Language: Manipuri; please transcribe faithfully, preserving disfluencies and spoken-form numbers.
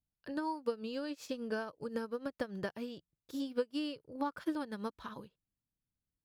ꯑꯅꯧꯕ ꯃꯤꯑꯣꯏꯁꯤꯡꯒ ꯎꯅꯕ ꯃꯇꯝꯗ ꯑꯩ ꯀꯤꯕꯒꯤ ꯋꯥꯈꯜꯂꯣꯟ ꯑꯃ ꯐꯥꯎꯏ꯫